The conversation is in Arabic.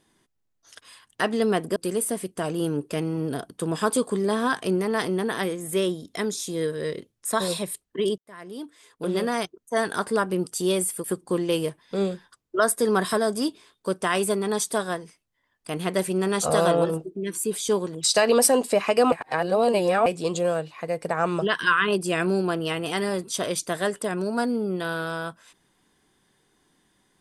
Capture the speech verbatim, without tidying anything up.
قبل ما اتجوز كنت لسه في التعليم، كان طموحاتي كلها ان انا ان انا ازاي امشي آه، مم. صح في طريق التعليم، وان مهم. انا مثلا اطلع بامتياز في, في الكلية. مم. خلصت المرحلة دي، كنت عايزة ان انا اشتغل. كان هدفي ان انا اشتغل اه، واثبت نفسي في شغلي. تشتغلي مثلا في حاجة م- اللي هو يعني عادي ان جنرال، حاجة كده عامة. لا عادي عموما، يعني انا ش- اشتغلت عموما. آه،